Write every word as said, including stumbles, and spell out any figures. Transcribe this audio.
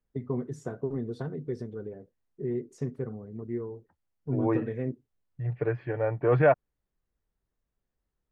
y come- está comiendo sano y pues en realidad eh, se enfermó y murió un montón Uy, de gente. impresionante. O sea,